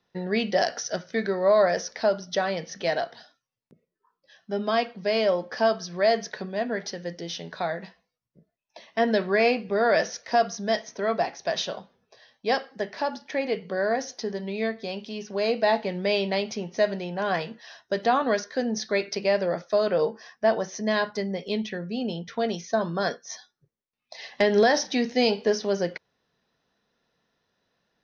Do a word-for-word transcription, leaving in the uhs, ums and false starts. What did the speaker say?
redux of Figueroa's Cubs-Giants getup. The Mike Vail Cubs-Reds commemorative edition card. And the Ray Burris Cubs-Mets throwback special. Yep, the Cubs traded Burris to the New York Yankees way back in May nineteen seventy-nine, but Donruss couldn't scrape together a photo that was snapped in the intervening twenty-some months. And lest you think this was a